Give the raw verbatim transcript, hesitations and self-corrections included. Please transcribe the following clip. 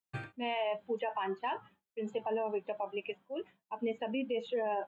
मैं पूजा Panchal, principle of Victor public school, अपने सभी